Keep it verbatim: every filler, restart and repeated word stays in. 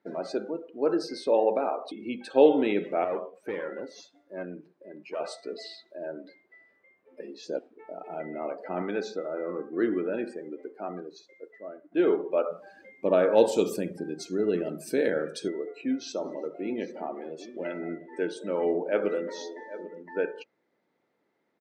I said, what, what is this all about? He told me about fairness and, and justice, and he said, I'm not a communist, and I don't agree with anything that the communists are trying to do, but, but I also think that it's really unfair to accuse someone of being a communist when there's no evidence, evidence that